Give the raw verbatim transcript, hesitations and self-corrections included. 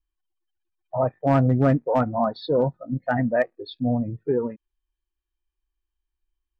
I finally went by myself and came back this morning feeling